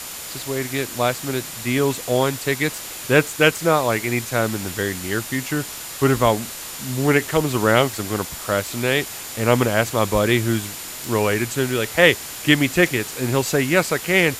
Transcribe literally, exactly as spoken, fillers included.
It's just a way to get last minute deals on tickets. That's that's not like any time in the very near future. But if I, when it comes around, because I'm going to procrastinate, and I'm going to ask my buddy who's related to him, be like, hey, give me tickets. And he'll say, yes, I can.